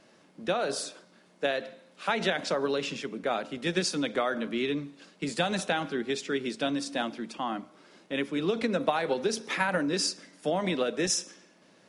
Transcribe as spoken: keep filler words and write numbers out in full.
does that hijacks our relationship with God. He did this in the Garden of Eden. He's done this down through history. He's done this down through time. And if we look in the Bible, this pattern, this formula, this